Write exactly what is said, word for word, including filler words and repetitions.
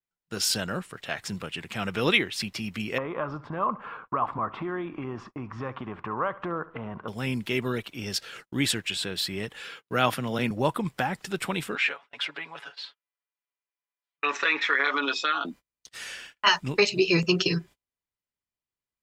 The Center for Tax and Budget Accountability, or C T B A as it's known. Ralph Martiri is Executive Director, and Elaine Gaborick is Research Associate. Ralph and Elaine, welcome back to the twenty-first Show. Thanks for being with us. Well, thanks for having us on. Yeah, great to be here. Thank you.